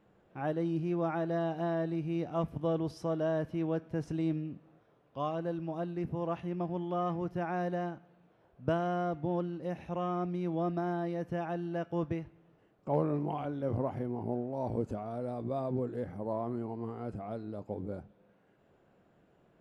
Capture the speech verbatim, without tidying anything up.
عليه وعلى آله أفضل الصلاة والتسليم. قال المؤلف رحمه الله تعالى: باب الإحرام وما يتعلق به. قول المؤلف رحمه الله تعالى: باب الإحرام وما يتعلق به.